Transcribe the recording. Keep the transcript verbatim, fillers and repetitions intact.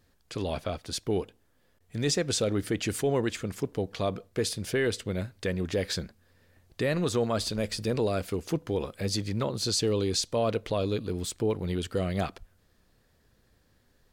to life after sport. In this episode we feature former Richmond Football Club Best and Fairest winner Daniel Jackson. Dan was almost an accidental A F L footballer, as he did not necessarily aspire to play elite level sport when he was growing up.